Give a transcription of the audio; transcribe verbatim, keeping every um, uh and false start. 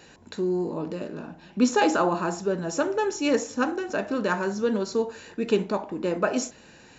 to all that lah. Besides our husband lah, sometimes yes, sometimes I feel their husband also we can talk to them, but it's